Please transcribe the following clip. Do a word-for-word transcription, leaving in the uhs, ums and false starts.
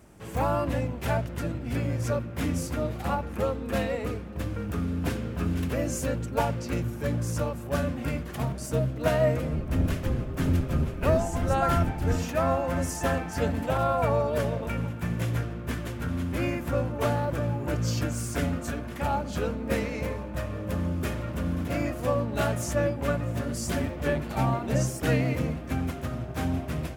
Frowning captain, he's a peaceful opera maid. Is it what he thinks of when he cocks a blade? No like the show is sentinel, even where the witches seem to conjure me. Evil nights they went through sleeping honestly.